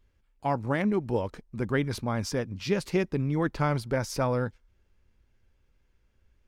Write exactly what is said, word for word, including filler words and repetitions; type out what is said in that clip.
Our brand new book, The Greatness Mindset, just hit the New York Times bestseller